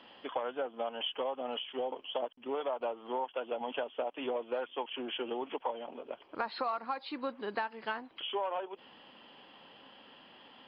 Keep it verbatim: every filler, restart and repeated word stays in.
خارج از دانشگاه دانشجوها ساعت دو بعد از ظهر تجمعی که از ساعت یازده صبح شروع شده بود رو پایان دادن. و شعارها چی بود دقیقاً؟ شعارهایی بود